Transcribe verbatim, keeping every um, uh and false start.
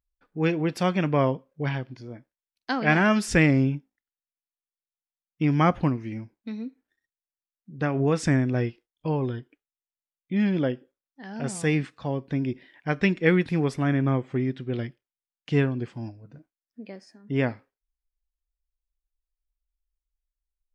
We're, we're talking about what happened to them. Oh, and yeah. I'm saying, in my point of view, mm-hmm. that wasn't like, oh, like, you know, like oh. a safe call thingy. I think everything was lining up for you to be like, get on the phone with them. I guess so. Yeah.